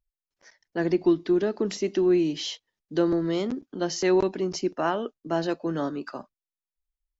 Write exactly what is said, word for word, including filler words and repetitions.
L'agricultura constituïx, de moment, la seua principal base econòmica.